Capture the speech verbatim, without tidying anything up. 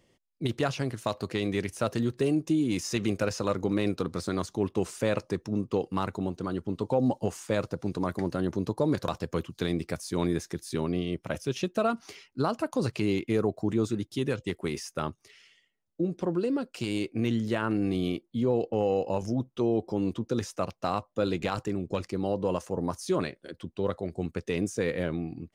Mi piace anche il fatto che indirizzate gli utenti, se vi interessa l'argomento, le persone in ascolto, offerte punto marco montemagno punto com, offerte punto marco montemagno punto com, e trovate poi tutte le indicazioni, descrizioni, prezzo, eccetera. L'altra cosa che ero curioso di chiederti è questa. Un problema che negli anni io ho, ho avuto con tutte le start-up legate in un qualche modo alla formazione, tuttora con competenze, è un